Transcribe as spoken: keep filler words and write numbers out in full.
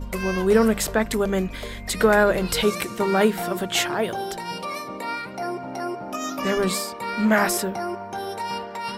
women. We don't expect women to go out and take the life of a child. There was massive